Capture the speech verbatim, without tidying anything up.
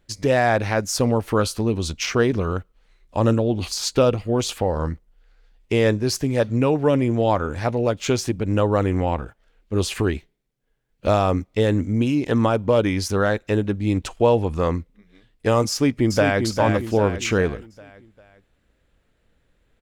His dad had somewhere for us to live. It was a trailer on an old stud horse farm. And this thing had no running water. It had electricity, but no running water. But it was free. Um, and me and my buddies, there ended up being twelve of them, mm-hmm. you know, on sleeping, sleeping bags, bags on the floor bags, of a trailer. Bags, bags.